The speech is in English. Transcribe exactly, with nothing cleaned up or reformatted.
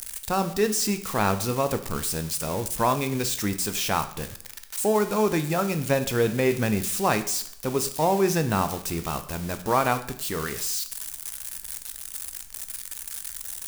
Tom did see crowds of other persons, though, thronging the streets of Shopton. For though the young inventor had made many flights, there was always a novelty about them that brought out the curious.